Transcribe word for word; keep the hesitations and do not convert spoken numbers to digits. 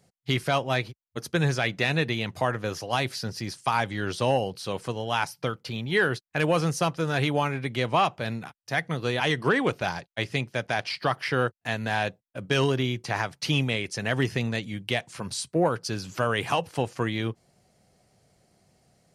he felt like it's been his identity and part of his life since he's five years old. So for the last thirteen years, and it wasn't something that he wanted to give up. And technically, I agree with that. I think that that structure and that ability to have teammates and everything that you get from sports is very helpful for you.